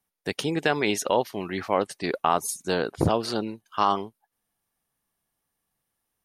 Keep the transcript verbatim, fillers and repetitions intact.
The kingdom is often referred to as the Southern Han.